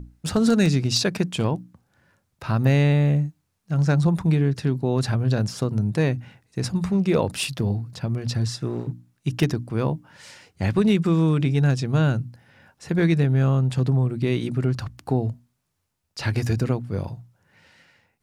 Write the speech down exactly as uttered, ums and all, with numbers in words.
선선해지기 시작했죠. 밤에 항상 선풍기를 틀고 잠을 잤었는데 이제 선풍기 없이도 잠을 잘 수 있게 됐고요. 얇은 이불이긴 하지만 새벽이 되면 저도 모르게 이불을 덮고 자게 되더라고요.